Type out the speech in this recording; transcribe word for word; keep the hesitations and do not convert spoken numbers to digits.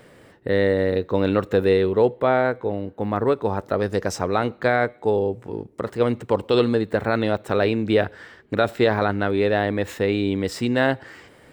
eh, con el norte de Europa, con, con Marruecos a través de Casablanca, con, prácticamente por todo el Mediterráneo hasta la India, gracias a las navieras M C I y Messina.